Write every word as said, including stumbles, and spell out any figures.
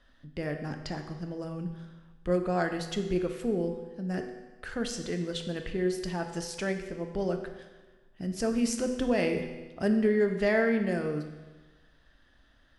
Dared not tackle him alone. Brogard is too big a fool, and that cursed Englishman appears to have the strength of a bullock, and so he slipped away, under your very nose.